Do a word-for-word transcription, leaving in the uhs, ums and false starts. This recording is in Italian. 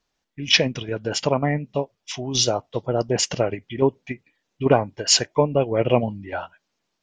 Il centro di addestramento fu usato per addestrare i piloti durante Seconda guerra mondiale.